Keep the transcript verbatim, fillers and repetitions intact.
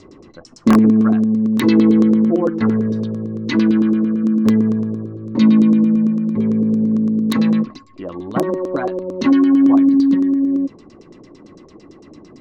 Second breath. Four times. The eleventh breath.